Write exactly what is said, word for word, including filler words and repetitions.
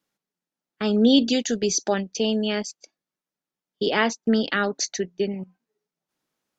"I need you to be spontaneous." He asked me out to dinner.